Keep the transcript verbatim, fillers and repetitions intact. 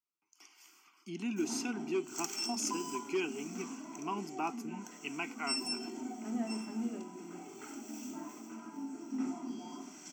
Il est le seul biographe français de Göring, Mountbatten et MacArthur.